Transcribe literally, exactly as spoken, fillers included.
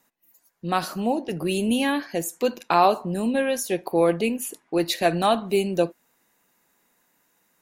Mahmoud Guinia has put out numerous recordings which have not been documented.